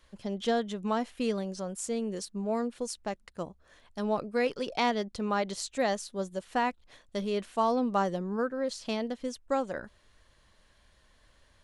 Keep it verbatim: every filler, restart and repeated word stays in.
can judge of my feelings on seeing this mournful spectacle, and what greatly added to my distress was the fact that he had fallen by the murderous hand of his brother.